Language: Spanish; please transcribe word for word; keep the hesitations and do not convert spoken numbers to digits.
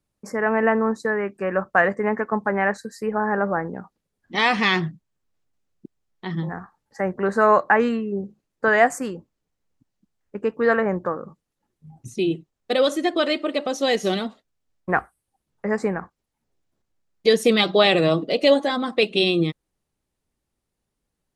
hicieron el anuncio de que los padres tenían que acompañar a sus hijos a los baños. Ajá, ajá. No. O sea, incluso hay, todavía así, hay que cuidarlos en todo. Sí. Pero vos sí te acordáis por qué pasó eso, ¿no? No, eso sí no. Yo sí me acuerdo. Es que vos estabas más pequeña.